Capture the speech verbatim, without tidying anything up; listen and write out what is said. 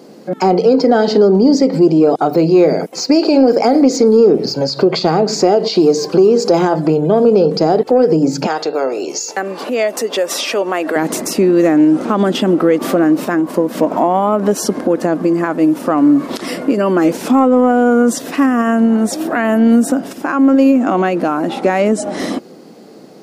and International Music Video of the Year. Speaking with N B C News, Miz Cruikshank said she is pleased to have been nominated for these categories. I'm here to just show my gratitude and how much I'm grateful and thankful for all the support I've been having from, you know, my followers, fans, friends, family. Oh my gosh, guys.